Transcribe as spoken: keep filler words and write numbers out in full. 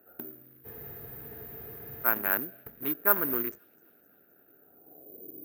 Kanan, Mika menulis